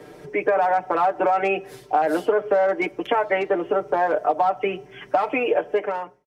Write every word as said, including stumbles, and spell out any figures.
speaker आगा Seraj Durrani Nusrat sir की पुछा कई तो नुसरत सर अब्बासी काफ़ी अरसे खां